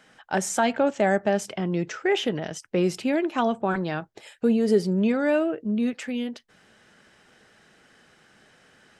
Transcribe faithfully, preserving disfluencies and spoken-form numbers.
a psychotherapist and nutritionist based here in California who uses neuronutrient